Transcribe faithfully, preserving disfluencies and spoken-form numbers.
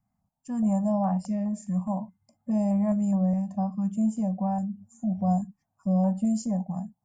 这年的晚些时候被任命为团和军械官副官和军械官。